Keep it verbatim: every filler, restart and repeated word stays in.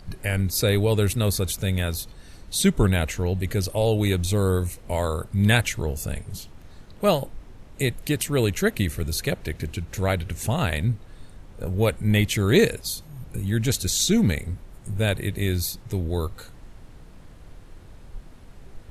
and say, well, there's no such thing as supernatural because all we observe are natural things. Well, it gets really tricky for the skeptic to, to try to define what nature is. You're just assuming that it is the work